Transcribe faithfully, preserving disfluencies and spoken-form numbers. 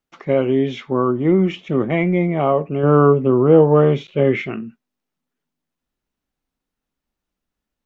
Caddies were used to hanging out near the railway station.